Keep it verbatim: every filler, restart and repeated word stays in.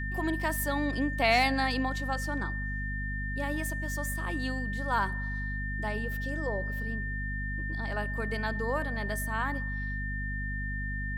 comunicação interna e motivacional. E aí essa pessoa saiu de lá. Daí eu fiquei louca. Eu falei, ela é coordenadora, né, dessa área.